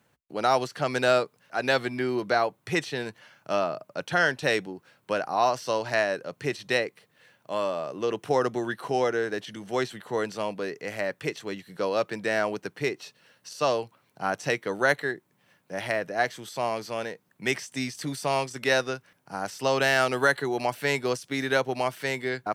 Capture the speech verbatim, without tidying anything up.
When I was coming up, I never knew about pitching uh, a turntable, but I also had a pitch deck, a uh, little portable recorder that you do voice recordings on, but it had pitch where you could go up and down with the pitch. So I take a record that had the actual songs on it, mix these two songs together. I slow down the record with my finger or speed it up with my finger. I